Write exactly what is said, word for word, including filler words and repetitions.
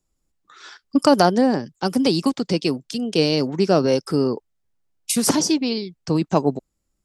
그러니까 나는, 아, 근데 이것도 되게 웃긴 게, 우리가 왜 그, 주 사십 일 도입하고, 뭐